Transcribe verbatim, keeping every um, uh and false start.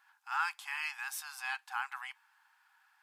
Okay, this is it. Time to re...